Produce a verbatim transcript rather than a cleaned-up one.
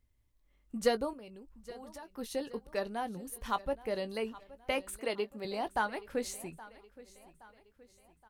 ਜਦੋਂ ਮੈਨੂੰ ਊਰਜਾ ਕੁਸ਼ਲ ਉਪਕਰਨਾਂ ਨੂੰ ਸਥਾਪਤ ਕਰਨ ਲਈ ਟੈਕਸ ਕ੍ਰੈਡਿਟ ਮਿਲਿਆ ਤਾਂ ਮੈਂ ਖੁਸ਼ ਸੀ।